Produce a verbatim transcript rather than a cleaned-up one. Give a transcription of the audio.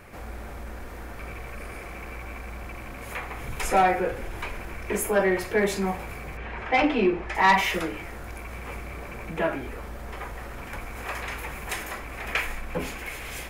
Sorry, but this letter is personal. Thank you, Ashley W.